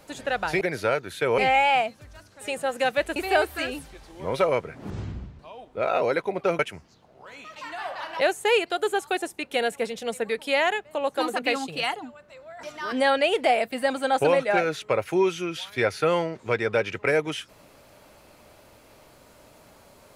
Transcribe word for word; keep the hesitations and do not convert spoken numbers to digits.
de trabalho. Sim, organizado, isso é ótimo. É. Sim, são as gavetas pensas. Sim. Mãos à obra. Ah, olha como tá ótimo. Eu sei, todas as coisas pequenas que a gente não sabia o que era, colocamos em caixinhas. Não sabiam o que eram? Não, nem ideia. Fizemos o nosso Porcas, melhor. Porcas, parafusos, fiação, variedade de pregos.